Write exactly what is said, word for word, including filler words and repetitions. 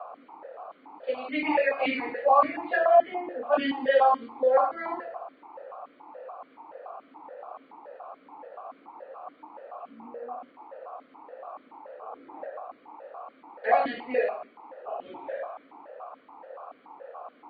Can you think of your favorite clothing challenges and put it on the floor group? They're on the two.